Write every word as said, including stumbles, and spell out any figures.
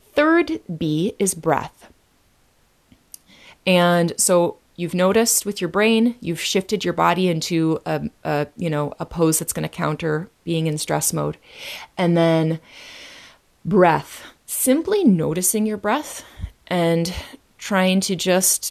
Third B is breath. And so you've noticed with your brain, you've shifted your body into a, a you know, a pose that's going to counter being in stress mode. And then breath, simply noticing your breath and trying to just